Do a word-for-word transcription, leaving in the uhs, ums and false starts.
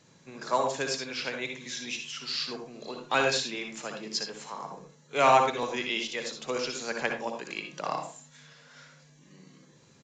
Ein Graunfels, wenn es Scheineklis nicht zu schlucken und alles Leben verliert seine Farbe. Ja, genau wie ich, der jetzt enttäuscht ist, dass er kein Wort begehen darf.